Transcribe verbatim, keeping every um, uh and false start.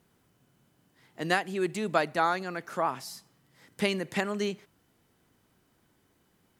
And that he would do by dying on a cross, paying the penalty